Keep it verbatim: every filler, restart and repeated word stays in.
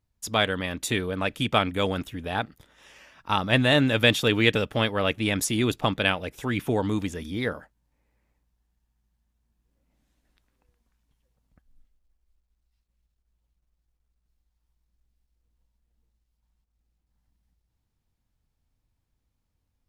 Spider-Man two and like keep on going through that. Um, and then eventually we get to the point where like the M C U was pumping out like three, four movies a year.